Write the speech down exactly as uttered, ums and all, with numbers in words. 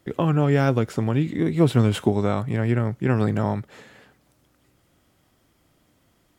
oh no, yeah, I like someone. He, he goes to another school though. You know, you don't you don't really know him.